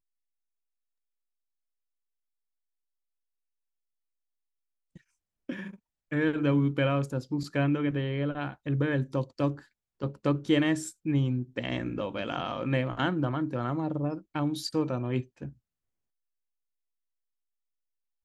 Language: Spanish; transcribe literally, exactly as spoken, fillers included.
Es verdad, uy, pelado, estás buscando que te llegue la, el bebé, el toc toc. Toc toc, ¿quién es? Nintendo, pelado. Demanda, man, te van a amarrar a un sótano, ¿viste?